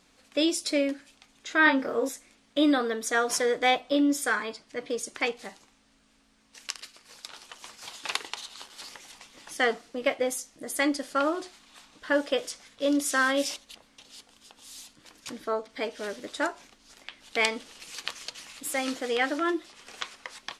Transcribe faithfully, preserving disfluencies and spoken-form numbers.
these two triangles in on themselves so that they're inside the piece of paper. So we get this, the centre fold, poke it inside and fold the paper over the top. Then the same for the other one.